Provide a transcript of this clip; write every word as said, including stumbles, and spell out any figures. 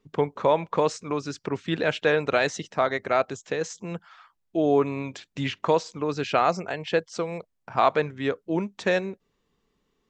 punkt com, kostenloses Profil erstellen, dreißig Tage gratis testen und die kostenlose Chanceneinschätzung haben wir unten